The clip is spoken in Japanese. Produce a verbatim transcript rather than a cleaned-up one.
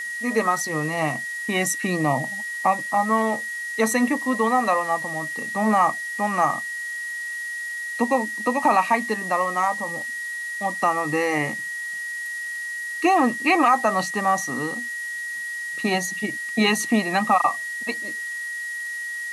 出てますよね。ピーエスピー の。あ、あの、いや、選曲どうなんだろうなと思って。どんな、どんな、どこ、どこから入ってるんだろうなと思思ったので、ゲーム、ゲームあったの知ってます？ ピーエスピー、ピーエスピー でなんか、で